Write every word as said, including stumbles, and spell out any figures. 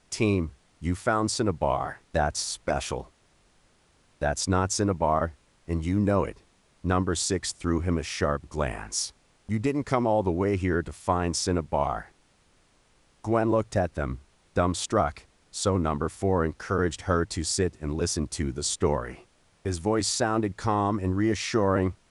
Team, you found Cinnabar. That's special. That's not Cinnabar, and you know it. Number six threw him a sharp glance. You didn't come all the way here to find Cinnabar. Gwen looked at them, dumbstruck, so number four encouraged her to sit and listen to the story. His voice sounded calm and reassuring,